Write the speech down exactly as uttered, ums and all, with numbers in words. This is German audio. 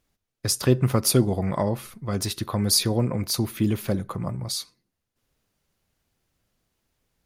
Es treten Verzögerungen auf, weil sich die Kommission um zu viele Fälle kümmern muss.